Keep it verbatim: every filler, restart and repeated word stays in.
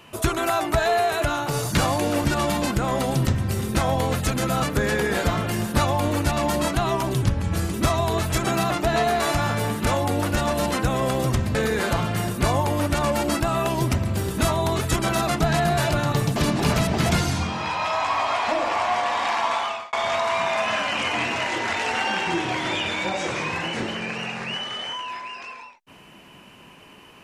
Tú no la verás, no, no, no, no, tú no la verás, no, no, no, no, tú no la verás, no, no, no, no, no, no, no, tú no la verás. Gracias.